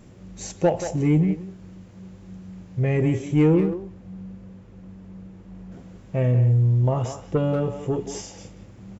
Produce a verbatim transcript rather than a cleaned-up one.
Sportslink, Mediheal, and Master Foods.